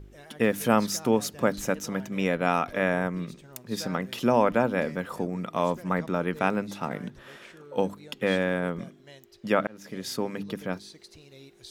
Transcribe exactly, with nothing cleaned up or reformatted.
eh, framstås på ett sätt som ett mera eh, hur säger man, klarare version av My Bloody Valentine. Och eh, jag älskar det så mycket för att